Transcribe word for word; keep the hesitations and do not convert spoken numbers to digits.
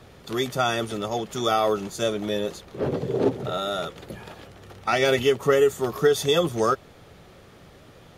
three times in the whole two hours and seven minutes. Uh, I got to give credit for Chris Hemsworth.